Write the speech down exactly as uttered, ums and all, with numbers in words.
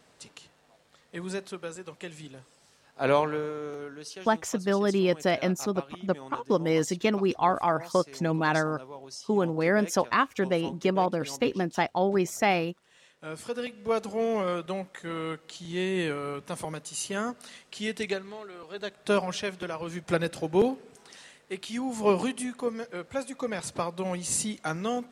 Et vous êtes basé dans quelle ville? Flexibility, it's a, and so the the problem is, again, we are our hooks no matter who and where. And so after they give all their statements, I always say, Euh, Frédéric Boidron, euh, donc, euh, qui est euh, informaticien, qui est également le rédacteur en chef de la revue Planète Robot et qui ouvre rue du Com- euh, Place du Commerce, pardon, ici à Nantes.